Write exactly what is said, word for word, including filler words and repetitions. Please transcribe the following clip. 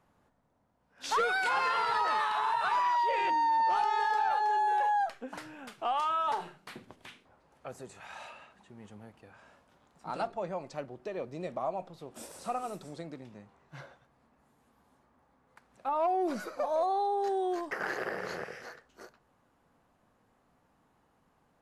슛! 아! 알았어, 준비 좀 할게요. 안 아파, 형. 잘 못 때려. 니네 마음 아파서 사랑하는 동생들인데. 아우! 아우!